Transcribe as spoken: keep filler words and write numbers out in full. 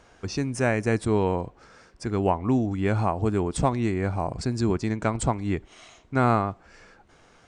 我现在在做这个网络也好，或者我创业也好，甚至我今天刚创业，那